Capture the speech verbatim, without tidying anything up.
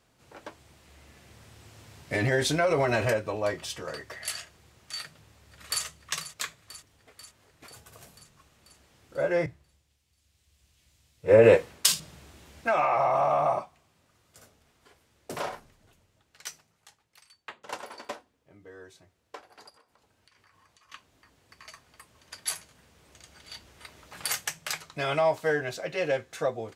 And here's another one that had the light strike. Ready? Hit it. Ah! Embarrassing. Now, in all fairness, I did have trouble with